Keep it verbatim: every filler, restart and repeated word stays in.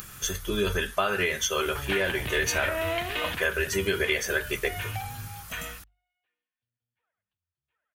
Los estudios del padre en zoología lo interesaron, aunque al principio quería ser arquitecto.